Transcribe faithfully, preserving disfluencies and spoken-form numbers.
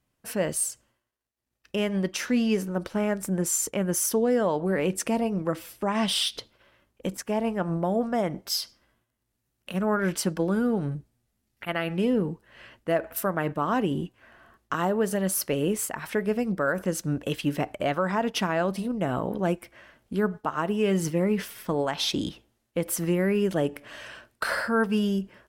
surface in the trees and the plants and the, and the soil where it's getting refreshed. It's getting a moment in order to bloom. And I knew that for my body, I was in a space after giving birth, as if you've ever had a child, you know, like your body is very fleshy. It's very like curvy,